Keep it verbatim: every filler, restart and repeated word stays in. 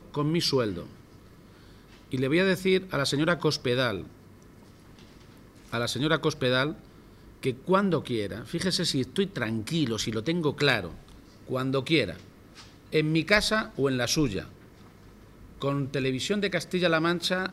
con mi sueldo. Y le voy a decir a la señora Cospedal, a la señora Cospedal, que cuando quiera, fíjese si estoy tranquilo, si lo tengo claro, cuando quiera, en mi casa o en la suya, con Televisión de Castilla-La Mancha